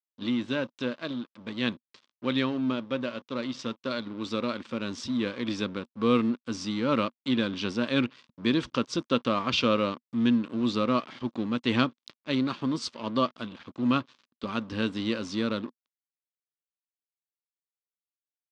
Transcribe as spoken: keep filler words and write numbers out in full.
لذات البيان. واليوم بدأت رئيسة الوزراء الفرنسية إليزابيث بورن الزيارة إلى الجزائر برفقة ستة عشر من وزراء حكومتها، أي نحو نصف أعضاء الحكومة. تعد هذه الزيارة